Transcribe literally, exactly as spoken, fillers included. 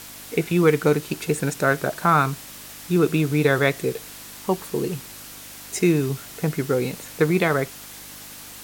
if you were to go to keep chasing the stars dot com, you would be redirected, hopefully, to Pimp Your Brilliance. The redirect